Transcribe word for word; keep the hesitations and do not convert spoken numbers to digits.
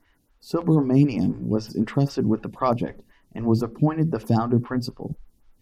Subramaniam was entrusted with the project and was appointed the founder principal.